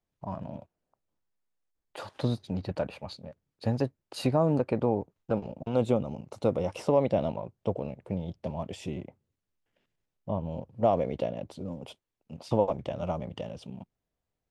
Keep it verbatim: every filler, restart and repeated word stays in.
あの、ちょっとずつ似てたりしますね。全然違うんだけど、でも同じようなもの。例えば焼きそばみたいなのはどこの国に行ってもあるし、あの、ラーメンみたいなやつの、ちょっとそばみたいなラーメンみたいなやつも